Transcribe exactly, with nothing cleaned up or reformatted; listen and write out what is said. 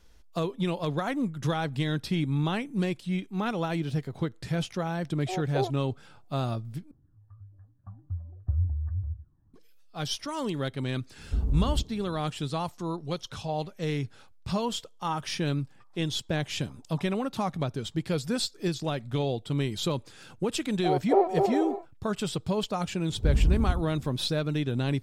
Uh, you know, a ride and drive guarantee might make you might allow you to take a quick test drive to make sure it has no. Uh, I strongly recommend. Most dealer auctions offer what's called a post-auction inspection. Okay, and I want to talk about this because this is like gold to me. So, what you can do if you if you purchase a post-auction inspection, they might run from seventy to ninety.